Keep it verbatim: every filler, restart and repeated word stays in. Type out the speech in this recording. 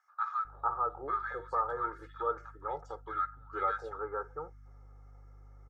Arago comparait aux étoiles filantes la politique de la congrégation.